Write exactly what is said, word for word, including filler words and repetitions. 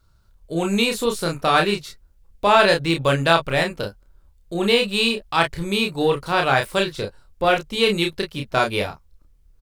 उन्नी सौ संताली च भारत दी बंडा परैंत्त, उ'नें गी अठमीं गोरखा राइफल्स च परतियै नयुक्त कीता गेआ।